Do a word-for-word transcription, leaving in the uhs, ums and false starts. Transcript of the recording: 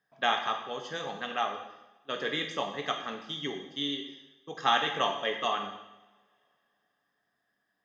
ดาครับ voucher ของทางเราเราจะรีบส่งให้กับทางที่อยู่ที่ลูกค้าได้กรอกไปตอน